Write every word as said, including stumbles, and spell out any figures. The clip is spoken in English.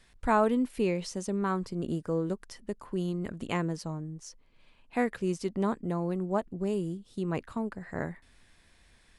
Proud and fierce as a mountain eagle looked the queen of the Amazons. Heracles did not know in what way he might conquer her.